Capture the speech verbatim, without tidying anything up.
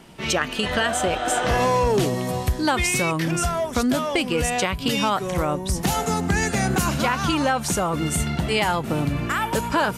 Jackie Classics. Love songs from the biggest Jackie heartthrobs. Jackie Love Songs, the album. The perfect